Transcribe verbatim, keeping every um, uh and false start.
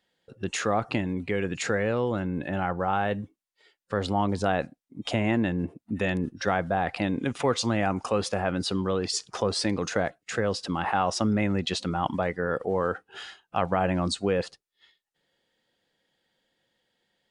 the truck and go to the trail, and, and I ride for as long as I can and then drive back. And fortunately, I'm close to having some really close single track trails to my house. I'm mainly just a mountain biker or uh, riding on Zwift.